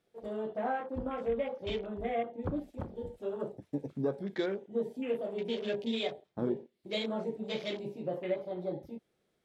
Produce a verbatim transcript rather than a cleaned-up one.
Tout mange les crèmes, n'est plus que sur le feu. Il n'y a plus que... Le sucre, ça veut dire le pire. Ah oui. Il a mangé plus les crèmes du sucre parce que les crèmes viennent dessus.